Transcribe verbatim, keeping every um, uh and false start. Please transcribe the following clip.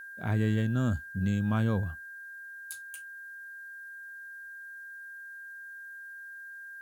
ayẹyẹ náà ní Máyọ̀wá.